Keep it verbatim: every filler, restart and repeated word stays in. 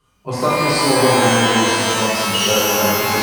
Ostatnie słowo